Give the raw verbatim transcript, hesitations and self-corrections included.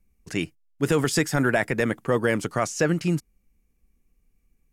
With over six hundred academic programs across seventeen